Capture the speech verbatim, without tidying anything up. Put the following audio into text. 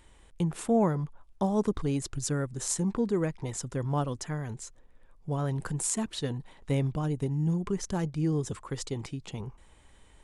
In form, all the plays preserve the simple directness of their model Terence, while in conception they embody the noblest ideals of Christian teaching.